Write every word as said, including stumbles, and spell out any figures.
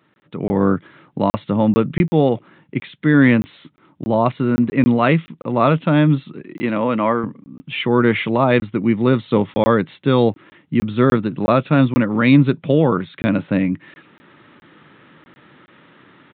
or lost a home, but people experience losses in life. A lot of times, you know, in our shortish lives that we've lived so far, it's still, you observe that a lot of times when it rains, it pours kind of thing.